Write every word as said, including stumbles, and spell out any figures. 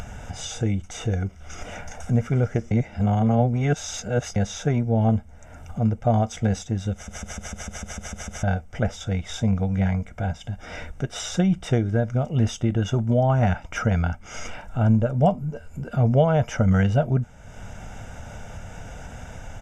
C two. And if we look at the an obvious uh, C one on the parts list is a uh, Plessey single gang capacitor, but C two they've got listed as a wire trimmer. And uh, what a wire trimmer is, that would